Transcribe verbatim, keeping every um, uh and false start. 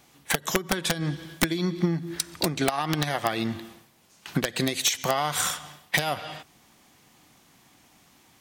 Verkrüppelten, Blinden und Lahmen herein. Und der Knecht sprach: Herr,